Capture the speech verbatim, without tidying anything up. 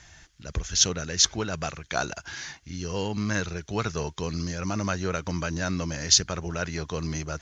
la profesora, la escuela Barcala. Y yo me recuerdo con mi hermano mayor acompañándome a ese parvulario con mi batería